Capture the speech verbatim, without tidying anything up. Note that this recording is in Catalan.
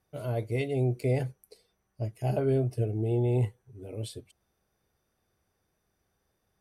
aquell en què acabe el termini de recepció.